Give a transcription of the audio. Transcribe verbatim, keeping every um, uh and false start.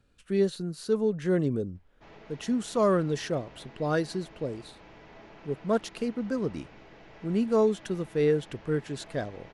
industrious and civil journeyman, the Chusar in the shop supplies his place with much capability when he goes to the fairs to purchase cattle.